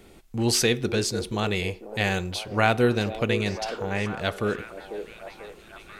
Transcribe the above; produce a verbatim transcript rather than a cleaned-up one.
will save the business money. And rather than putting in time, effort,